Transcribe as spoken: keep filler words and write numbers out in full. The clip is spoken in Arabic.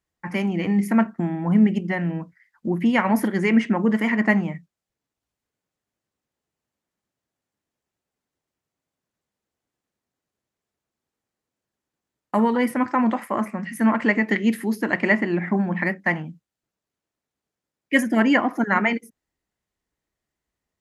تاني لان السمك مهم جدا و- وفيه عناصر غذائيه مش موجوده في اي حاجه تانية. اه والله السمك طعمه تحفه اصلا، تحس ان هو اكله كده تغيير في وسط الاكلات اللحوم والحاجات التانية. كذا طريقه اصلا لعمايل.